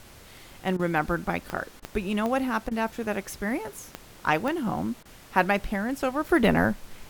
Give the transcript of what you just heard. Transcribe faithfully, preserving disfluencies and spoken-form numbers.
and remembered my cart. But you know what happened after that experience? I went home, had my parents over for dinner,